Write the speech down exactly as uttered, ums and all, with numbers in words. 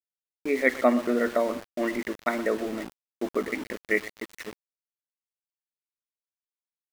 He had come to the town only to find a woman who could interpret his dream.